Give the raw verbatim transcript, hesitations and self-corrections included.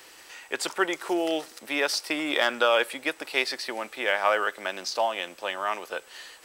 It's a pretty cool V S T, and uh, if you get the K sixty-one P, I highly recommend installing it and playing around with it.